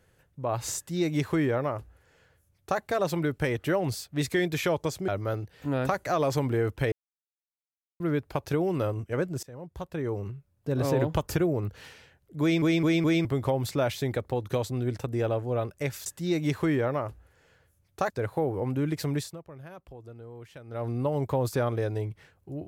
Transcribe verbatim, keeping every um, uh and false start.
bara steg i skyarna. Tack alla som blev Patreons. Vi ska ju inte tjata så mycket, men Nej. tack alla som blev Patreons. Blivit patronen. Jag vet inte, säger man Patreon? Eller säger ja. du patron? Gå in, gå in, gå in, gå in punkt com slash synkatpodcast om du vill ta del av våran F-steg i skyarna. Tack för show. Om du liksom lyssnar på den här podden nu och känner av någon konstig anledning och